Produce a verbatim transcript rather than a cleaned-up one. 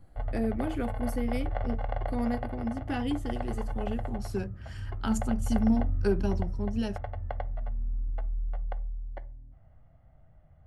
Heu, moi, je leur conseillerais, on quand on a quand on dit Paris, c'est vrai que les étrangers pensent, heu, instinctivement, heu, pardon, quand on dit la